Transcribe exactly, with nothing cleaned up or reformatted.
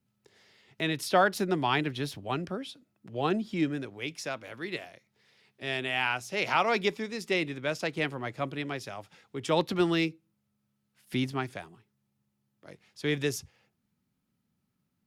And it starts in the mind of just one person, one human that wakes up every day and asks, hey, how do I get through this day and do the best I can for my company and myself, which ultimately feeds my family, right? So we have this